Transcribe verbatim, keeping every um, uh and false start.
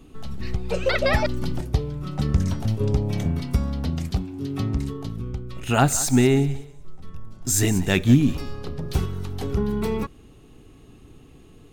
رسم زندگی.